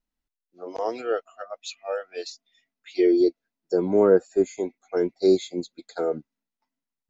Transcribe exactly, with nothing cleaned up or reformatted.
The longer a crop's harvest period, the more efficient plantations become.